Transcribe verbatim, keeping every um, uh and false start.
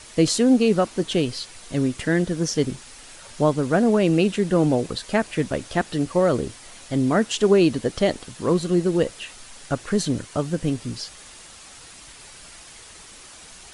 They soon gave up the chase and returned to the city, while the runaway major domo was captured by Captain Coralie and marched away to the tent of Rosalie the Witch, a prisoner of the Pinkies.